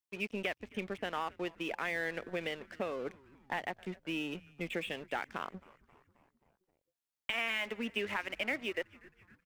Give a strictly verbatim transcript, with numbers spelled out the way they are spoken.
you can get fifteen percent off with the Iron Women code at F two C nutrition dot com. And we do have an interview this